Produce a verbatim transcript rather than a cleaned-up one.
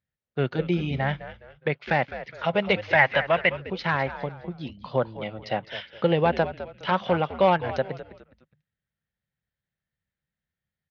เออก็ดีนะเด็กแฝดเขาเป็นเด็กแฝดแต่ว่าเป็นผู้ชายคนผู้หญิงคนไงคุณแชมป์ก็เลยว่าจะถ้าคนละก้อนอาจจะเป็น